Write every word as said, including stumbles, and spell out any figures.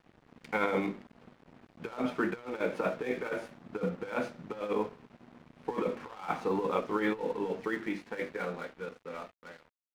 Um, Dimes for Donuts, I think that's the best bow for the price. A, little, a three little, little three-piece takedown like this that I found.